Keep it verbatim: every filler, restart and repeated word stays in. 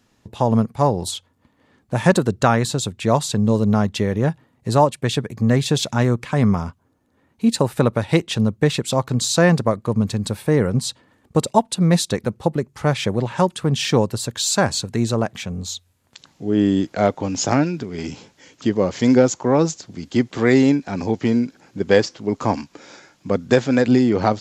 Parliament polls. The head of the Diocese of Jos in northern Nigeria is Archbishop Ignatius Ayo-Kaima. He told Philippa Hitch and the bishops are concerned about government interference, but optimistic that public pressure will help to ensure the success of these elections. We are concerned, we keep our fingers crossed, we keep praying and hoping the best will come. But definitely you have